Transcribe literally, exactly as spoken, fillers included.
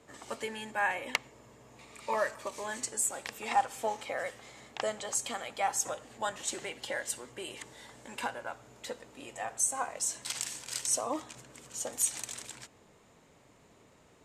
what they mean by or equivalent is like if you had a full carrot, then just kind of guess what one to two baby carrots would be and cut it up to be that size. So, since